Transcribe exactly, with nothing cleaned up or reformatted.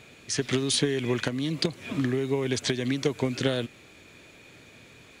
Se produce el volcamiento, luego el estrellamiento contra el